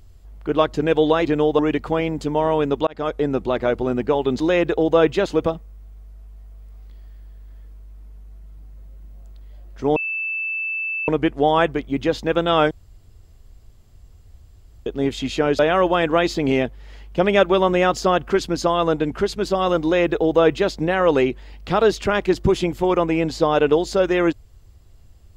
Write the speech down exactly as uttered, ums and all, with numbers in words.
Good luck to Neville Late and all the Rooter Queen tomorrow in the black in the black opal in the golden lead, although just Lipper. Drawn a bit wide, but you just never know. Certainly if she shows they are away and racing here. Coming out well on the outside, Christmas Island, and Christmas Island led, although just narrowly. Cutter's Track is pushing forward on the inside, and also there is